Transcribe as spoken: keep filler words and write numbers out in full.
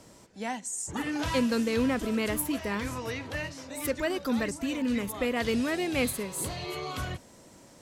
en donde una primera cita se puede convertir en una espera de nueve meses.